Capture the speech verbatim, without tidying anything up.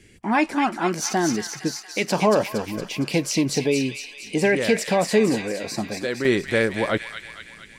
I can't understand this because it's a horror film, Rich, and kids seem to be... Is there a yeah. kids' cartoon of it or something? There is. There, well, I,